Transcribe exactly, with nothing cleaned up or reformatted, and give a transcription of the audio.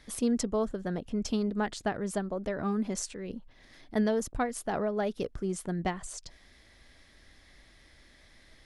It seemed to both of them it contained much that resembled their own history, and those parts that were like it pleased them best.